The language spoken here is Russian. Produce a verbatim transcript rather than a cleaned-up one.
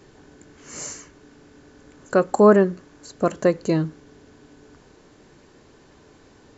кокорин в спартаке